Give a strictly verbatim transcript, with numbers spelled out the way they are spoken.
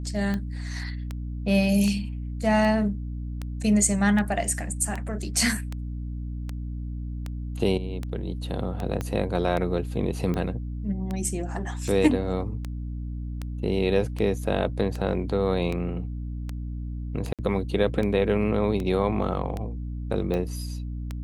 Ya, eh, ya fin de semana para descansar, por dicha. Sí, por dicho, ojalá se haga largo el fin de semana. Mm, y sí, ojalá. Pero si eras que estaba pensando en, no sé, como que quiero aprender un nuevo idioma o tal vez